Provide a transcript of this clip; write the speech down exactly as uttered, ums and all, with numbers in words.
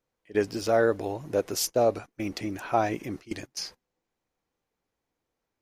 It is desirable that the stub maintain high impedance.